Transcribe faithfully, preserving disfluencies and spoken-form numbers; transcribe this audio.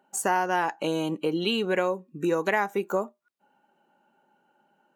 basada en el libro biográfico